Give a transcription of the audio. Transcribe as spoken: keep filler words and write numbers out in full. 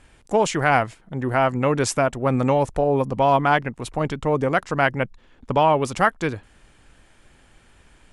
Of course you have, and you have noticed that when the north pole of the bar magnet was pointed toward the electromagnet, the bar was attracted.